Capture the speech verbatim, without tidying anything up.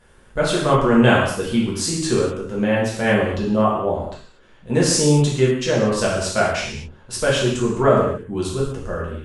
Professor Bumper announced that he would see to it that the man's family did not want, and this seemed to give general satisfaction, especially to a brother who was with the party.